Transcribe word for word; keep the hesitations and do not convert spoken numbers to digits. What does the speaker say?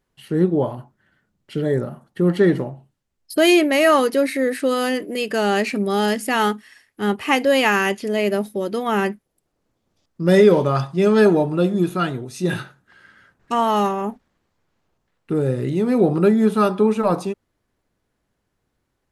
水果之类的，就是这种。所以没有就是说那个什么像嗯、呃派对啊之类的活动啊。没有的，因为我们的预算有限。哦。对，因为我们的预算都是要经